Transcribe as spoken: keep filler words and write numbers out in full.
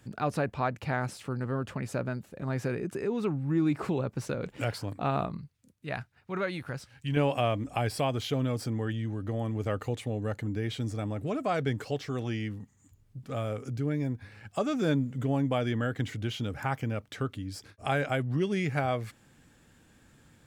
Outside Podcasts for November twenty-seventh. And like I said, it's, it was a really cool episode. Excellent. Um, yeah. What about you, Chris? You know, um, I saw the show notes and where you were going with our cultural recommendations, and I'm like, what have I been culturally uh, doing? And other than going by the American tradition of hacking up turkeys, I, I really have